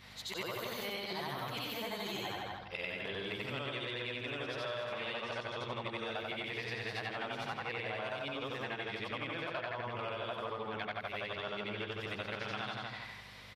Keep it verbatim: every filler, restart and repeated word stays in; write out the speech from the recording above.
La noticia del día. El diecinueve y veintinueve se realizan actos con motivo de la actividad de la misma materia de barato de la televisión para controlar la forma de una capacidad de las mil ochocientas personas.